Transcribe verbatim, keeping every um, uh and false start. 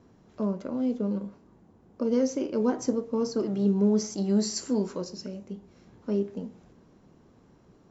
oh that one I don't know oh they'll say what superpowers would be most useful for society what you think